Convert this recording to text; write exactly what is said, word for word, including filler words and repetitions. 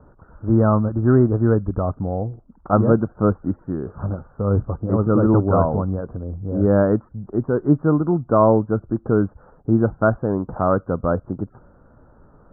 The um, did you read? Have you read The Dark Maul? I've yet? read the first issue. Oh, that's so fucking. It was like the worst dull. one yet to me. Yeah. yeah, it's it's a it's a little dull just because he's a fascinating character, but I think it's